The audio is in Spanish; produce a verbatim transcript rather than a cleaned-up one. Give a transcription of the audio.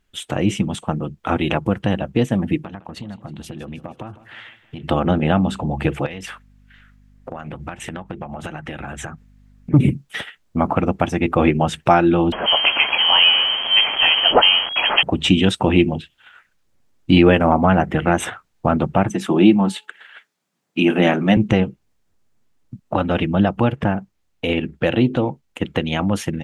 Asustadísimos. Cuando abrí la puerta de la pieza, me fui para la cocina cuando salió mi papá y todos nos miramos como que fue eso. Cuando, parce, no, pues vamos a la terraza. Me acuerdo, parce, que cogimos palos, cuchillos cogimos y bueno, vamos a la terraza. Cuando, parce, subimos y realmente cuando abrimos la puerta, el perrito que teníamos en,